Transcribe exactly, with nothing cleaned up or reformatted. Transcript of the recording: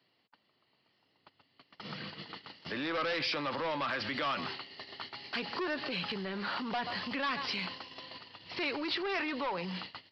The liberation of Roma has begun. I could have taken them, but grazie. Say, which way are you going?